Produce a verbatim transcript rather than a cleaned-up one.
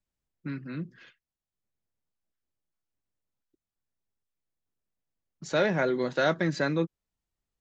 Ujú. ¿Sabes algo? Estaba pensando.